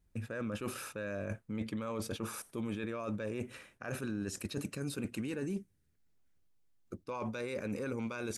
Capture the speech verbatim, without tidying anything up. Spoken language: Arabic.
فاهم، اشوف آه، ميكي ماوس، اشوف توم وجيري، واقعد بقى ايه، عارف السكتشات الكانسون الكبيره دي، تقعد بقى ايه انقلهم بقى